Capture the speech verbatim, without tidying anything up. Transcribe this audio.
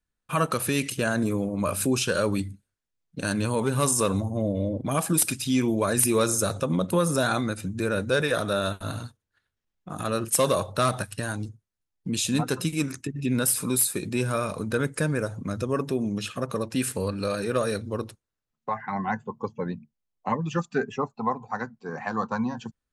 حركة فيك يعني ومقفوشة قوي. يعني هو بيهزر، ما هو معاه فلوس كتير وعايز يوزع. طب ما توزع يا عم في الديرة، داري على على الصدقة بتاعتك يعني. مش ان انت تيجي تدي الناس فلوس في ايديها قدام الكاميرا، ما ده برضو مش حركة لطيفة، ولا ايه رأيك برضو؟ صح، انا معاك في القصه دي. انا برضو شفت شفت برضو حاجات حلوه تانية. شفت